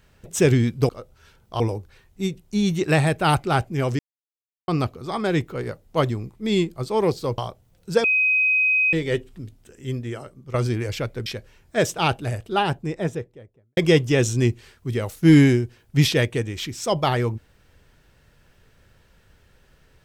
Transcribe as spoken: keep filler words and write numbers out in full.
Egyszerű dolog. Így, így lehet átlátni a világot. Vannak az amerikaiak, vagyunk mi, az oroszok, az még egy India, Brazília, stb. Ezt át lehet látni, ezekkel kell megegyezni, ugye a fő viselkedési szabályok.